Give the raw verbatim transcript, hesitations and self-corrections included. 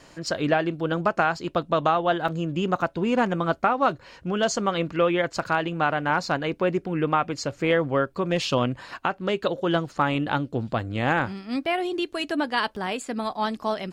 Sa ilalim po ng batas, ipagpabawal ang hindi makatwiran ng mga tawag mula sa mga employer at sakaling maranasan ay pwede pong lumapit sa Fair Work Commission at may kaukulang fine ang kumpanya. Mm-hmm. Pero hindi po ito mag-a-apply sa mga on-call employees